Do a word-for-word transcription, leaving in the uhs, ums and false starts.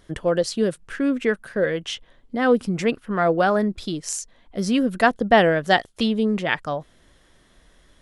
Tortoise, you have proved your courage. Now we can drink from our well in peace, as you have got the better of that thieving jackal."